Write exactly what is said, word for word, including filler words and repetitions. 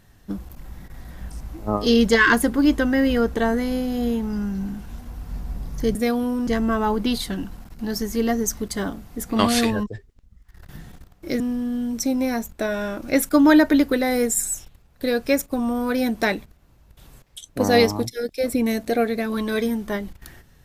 Ah, Y ya hace poquito me vi otra de... mm, es de un... llamaba Audition. No sé si las has escuchado. Es no, como de un... fíjate. Es un cineasta... Es como la película es... Creo que es como oriental. Pues había Ah, escuchado que el cine de terror era bueno oriental.